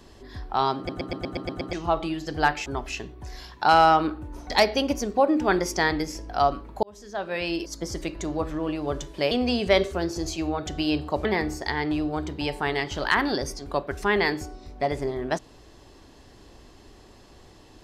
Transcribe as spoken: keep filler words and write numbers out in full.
Um, how to use the Blackshot option. Um, I think it's important to understand is um, courses are very specific to what role you want to play. In the event, for instance, you want to be in corporate finance and you want to be a financial analyst in corporate finance, that is an investment.